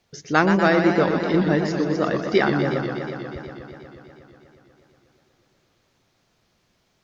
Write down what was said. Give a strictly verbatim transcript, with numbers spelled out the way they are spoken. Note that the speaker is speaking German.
Ist langweiliger und inhaltsloser als die anderen.